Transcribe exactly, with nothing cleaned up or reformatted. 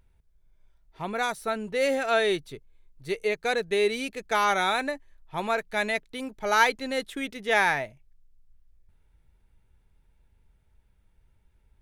हमरा संदेह अछि जे एकर देरीक कारण हमर कनेक्टिंग फ्लाइट ने छूटि जाय।